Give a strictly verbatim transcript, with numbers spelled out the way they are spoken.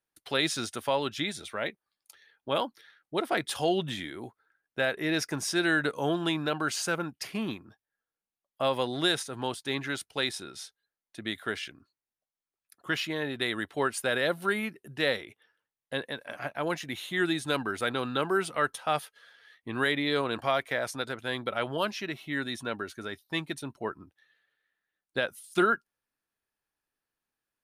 places to follow Jesus, right? Well, what if I told you that it is considered only number seventeen of a list of most dangerous places to be a Christian? Christianity Today reports that every day, and, and I, I want you to hear these numbers. I know numbers are tough in radio and in podcasts and that type of thing, but I want you to hear these numbers because I think it's important that thirteen